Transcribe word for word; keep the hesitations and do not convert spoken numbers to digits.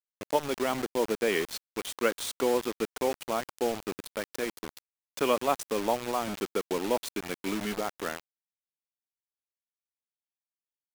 upon the ground before the dais, which stretched scores of the corpse-like forms of the spectators, till at last the long lines of them were lost in the gloomy background.